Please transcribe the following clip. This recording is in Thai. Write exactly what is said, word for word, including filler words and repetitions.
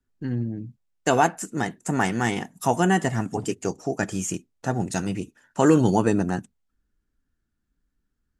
อืมแต่ว่าสมัยสมัยใหม่อ่ะเขาก็น่าจะทำโปรเจกต์จบคู่กับทีสิทธ์ถ้าผมจำไม่ผิดเพราะรุ่นผมว่าเป็นแบบนั้น